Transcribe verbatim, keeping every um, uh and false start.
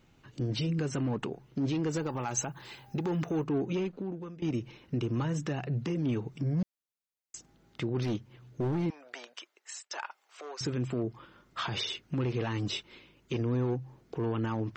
njinga za moto, njinga za kapalasa, ndipo mphoto yaikulu kwambiri ndi Mazda Demio tikuti win big star four seven four hash mulekelanji inuyo kulowa nawo